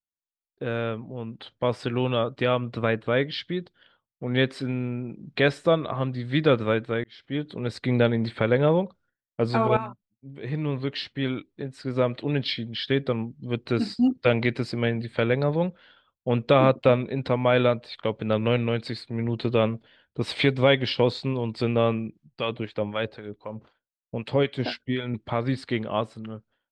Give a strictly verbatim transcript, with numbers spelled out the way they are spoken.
ähm, und Barcelona, die haben drei drei gespielt. Und jetzt in gestern haben die wieder drei drei gespielt und es ging dann in die Verlängerung. Also Oh, wow. wenn Hin- und Rückspiel insgesamt unentschieden steht, dann wird es, Mhm. dann geht es immer in die Verlängerung. Und da hat dann Inter Mailand, ich glaube in der neunundneunzigsten Minute dann das vier drei geschossen und sind dann dadurch dann weitergekommen. Und heute spielen Paris gegen Arsenal.